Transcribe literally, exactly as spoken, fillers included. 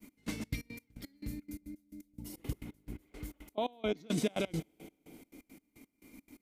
Oh, isn't that a